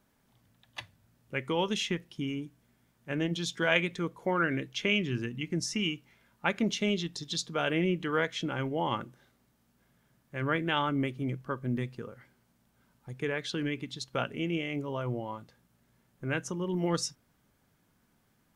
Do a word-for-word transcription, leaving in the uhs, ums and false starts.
let go of the shift key, and then just drag it to a corner and it changes it. You can see I can change it to just about any direction I want. And right now I'm making it perpendicular. I could actually make it just about any angle I want. And that's a little more